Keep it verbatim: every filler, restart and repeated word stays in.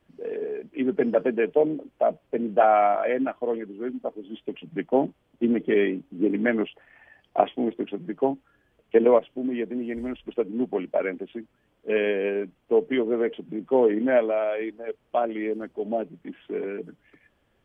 Ε, είμαι πενήντα πέντε ετών, τα πενήντα ένα χρόνια της ζωής μου τα έχω ζήσει στο εξωτερικό. Είμαι και γεννημένος, ας πούμε, στο εξωτερικό. Και λέω ας πούμε γιατί είμαι γεννημένος στην Κωνσταντινούπολη, παρένθεση. Ε, το οποίο βέβαια εξωτερικό είναι, αλλά είναι πάλι ένα κομμάτι της, ε,